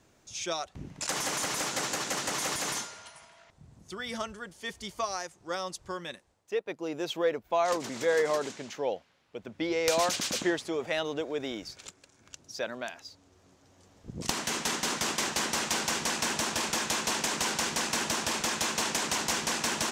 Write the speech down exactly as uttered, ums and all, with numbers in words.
Shot. three hundred fifty-five rounds per minute. Typically, this rate of fire would be very hard to control, but the B A R appears to have handled it with ease. Center mass.